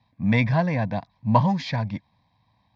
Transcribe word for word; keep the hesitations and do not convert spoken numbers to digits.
ꯃꯦꯘꯥꯂꯌꯥꯗ ꯃꯍꯧꯁꯥꯒꯤ